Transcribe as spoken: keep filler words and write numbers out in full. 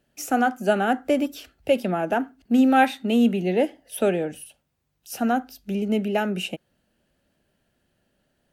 Sanat, zanaat dedik. Peki madem, mimar neyi bilir soruyoruz. Sanat bilinebilen bir şey.